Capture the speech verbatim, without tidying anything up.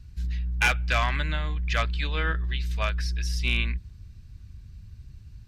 Abdominojugular reflux is seen